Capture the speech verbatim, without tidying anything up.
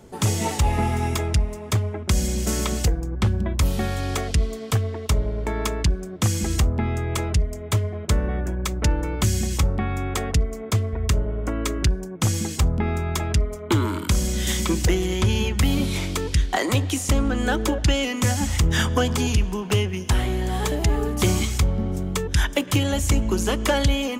Baby, nikisema nakupenda, wajibu baby I love you, yeah. Kila siku za kalenda